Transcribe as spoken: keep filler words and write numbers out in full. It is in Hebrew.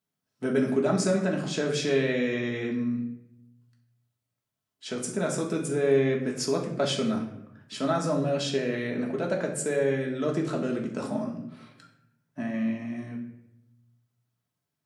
ובנקודה מסוימת אני חושב ש... שרציתי לעשות את זה בצורה טיפה שונה. שונה זה אומר שנקודת הקצה לא תתחבר לביטחון.